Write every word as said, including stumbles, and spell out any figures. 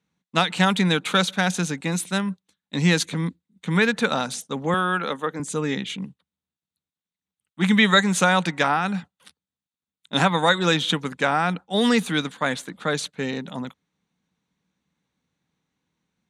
not counting their trespasses against them, and he has com- committed to us the word of reconciliation. We can be reconciled to God and have a right relationship with God only through the price that Christ paid on the cross.